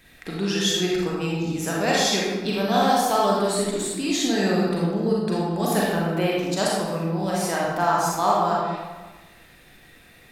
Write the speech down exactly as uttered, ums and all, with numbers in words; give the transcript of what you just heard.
То дуже швидко він її завершив, і вона стала досить успішною, тому до Моцарта на деякий час повернулася та слава,